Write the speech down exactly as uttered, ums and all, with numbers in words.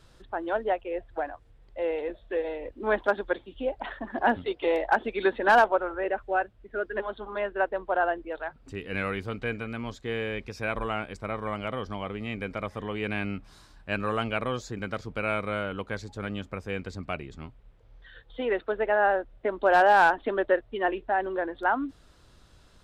español, ya que es, bueno, es eh, nuestra superficie, así que así que ilusionada por volver a jugar, y solo tenemos un mes de la temporada en tierra. Sí, en el horizonte entendemos que, que será Roland, estará Roland Garros, ¿no, Garbiñe? Intentar hacerlo bien en, en Roland Garros, intentar superar eh, lo que has hecho en años precedentes en París, ¿no? Sí, después de cada temporada siempre te finaliza en un Grand Slam,